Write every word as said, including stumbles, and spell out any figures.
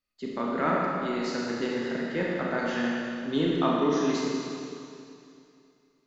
типа «Град» и самодельных ракет, а также мин обрушились